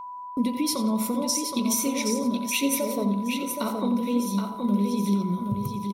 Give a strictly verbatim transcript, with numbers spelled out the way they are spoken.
Depuis son enfance, il séjourne chez sa famille à Andrézy, dans les Yvelines.